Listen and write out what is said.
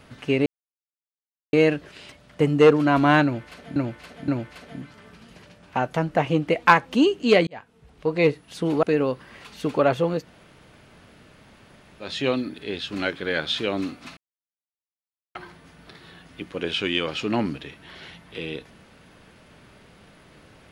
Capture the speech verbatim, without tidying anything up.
querer tender una mano, no, no, a tanta gente aquí y allá, porque su, pero su corazón es... La fundación es una creación y por eso lleva su nombre. Eh,